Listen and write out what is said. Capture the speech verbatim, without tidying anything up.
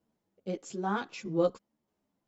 its large work